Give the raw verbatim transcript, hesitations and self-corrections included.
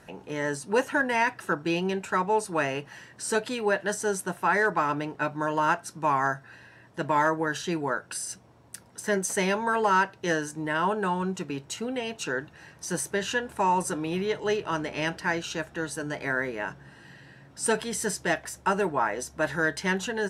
is, with her knack for being in trouble's way, Sookie witnesses the firebombing of Merlotte's bar, the bar where she works. Since Sam Merlotte is now known to be two-natured, suspicion falls immediately on the anti-shifters in the area. Sookie suspects otherwise, but her attention is